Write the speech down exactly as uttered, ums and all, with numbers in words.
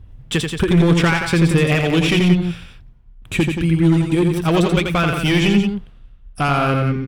just putting more tracks into Evolution could be really good. I wasn't a big fan of Fusion. Um,